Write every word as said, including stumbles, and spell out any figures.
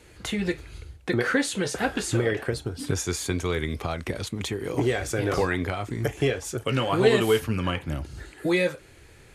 to the the Ma- Christmas episode. Merry Christmas. This is scintillating podcast material. Yes, I know. Pouring coffee. Yes. Oh, no, I hold it away from the mic now. We have